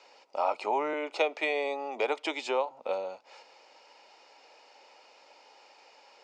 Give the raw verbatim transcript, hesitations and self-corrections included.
아, 겨울 캠핑 매력적이죠. 예.